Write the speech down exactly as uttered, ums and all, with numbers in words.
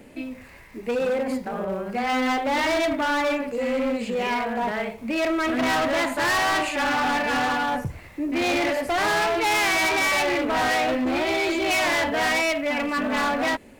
Bir stogeler balti žiedai, bir man griaudas ašaras. Bir stogeler balti žiedai, bir man griaudas